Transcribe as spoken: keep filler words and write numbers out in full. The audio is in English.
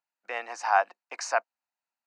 Ben has had, except